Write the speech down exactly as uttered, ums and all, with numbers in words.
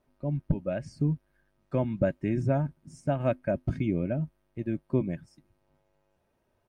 Campobasso, Gamba Tesa, Saracapriola et de Commercy.